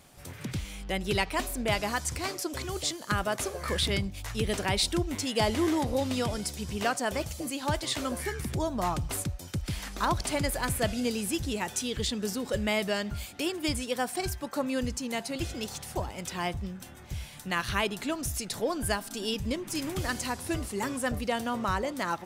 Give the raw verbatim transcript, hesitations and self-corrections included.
Daniela Katzenberger hat keinen zum Knutschen, aber zum Kuscheln. Ihre drei Stubentiger Lulu, Romeo und Pipilotta weckten sie heute schon um fünf Uhr morgens. Auch Tennisass Sabine Lisicki hat tierischen Besuch in Melbourne. Den will sie ihrer Facebook-Community natürlich nicht vorenthalten. Nach Heidi Klums Zitronensaft-Diät nimmt sie nun an Tag fünf langsam wieder normale Nahrung